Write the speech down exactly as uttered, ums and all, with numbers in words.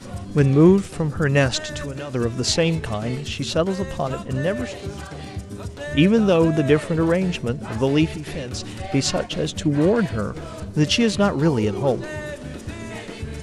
When moved from her nest to another of the same kind, she settles upon it and never steals from it, even though the different arrangement of the leafy fence be such as to warn her that she is not really at home.